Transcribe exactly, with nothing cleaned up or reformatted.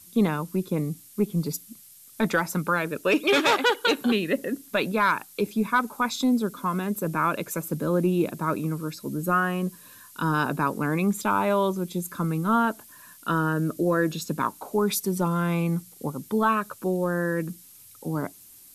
you know, we can we can just address them privately if needed. But yeah, if you have questions or comments about accessibility, about universal design, uh, about learning styles, which is coming up, um, or just about course design or Blackboard or